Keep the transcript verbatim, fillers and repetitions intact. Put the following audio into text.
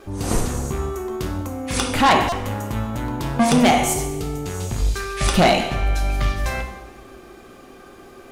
Kite. Nest. K.